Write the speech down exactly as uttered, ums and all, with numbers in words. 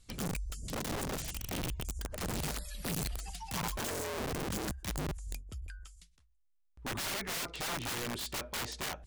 Write out King James step by step.